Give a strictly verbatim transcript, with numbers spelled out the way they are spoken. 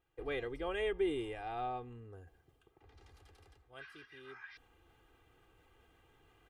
Wait, are we going A or B? Um... One T P.